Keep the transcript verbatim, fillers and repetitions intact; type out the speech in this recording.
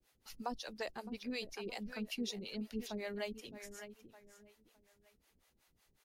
much of the ambiguity and confusion in amplifier ratings.